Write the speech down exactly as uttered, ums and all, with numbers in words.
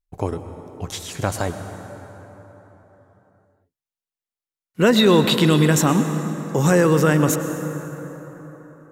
起こる。お聞きください。ラジオをお聞きの皆さん、おはようございます。